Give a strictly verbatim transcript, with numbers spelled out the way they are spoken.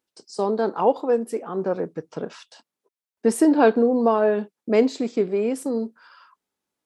sondern auch, wenn sie andere betrifft. Wir sind halt nun mal menschliche Wesen